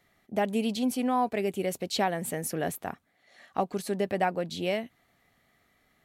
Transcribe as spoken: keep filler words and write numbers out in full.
Dar diriginții nu au o pregătire specială în sensul ăsta. Au cursuri de pedagogie,